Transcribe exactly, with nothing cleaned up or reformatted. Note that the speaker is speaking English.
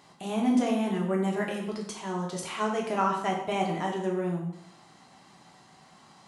Anne and Diana were never able to tell just how they got off that bed and out of the room.